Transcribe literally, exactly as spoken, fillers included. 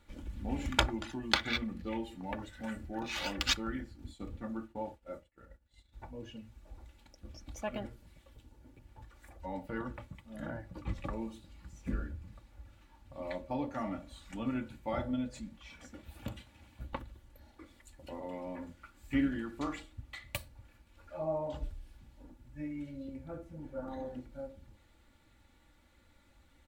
Motion to approve the payment of bills from August twenty-fourth, August thirtieth, and September twelfth abstracts. Motion. Second. All in favor? Aye. Opposed? Carried. Uh, public comments, limited to five minutes each. Um, Peter, you're first. Uh, the Hudson Valley,